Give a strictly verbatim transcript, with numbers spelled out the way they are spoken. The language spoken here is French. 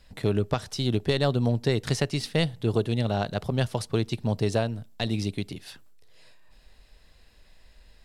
que le parti, le P L R de Montet est très satisfait de redevenir la, la première force politique montésane à l'exécutif.